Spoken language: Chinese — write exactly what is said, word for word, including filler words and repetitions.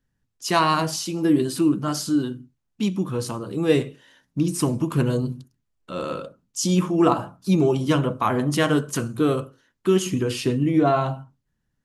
加新的元素那是必不可少的，因为你总不可能呃几乎啦一模一样的把人家的整个歌曲的旋律啊。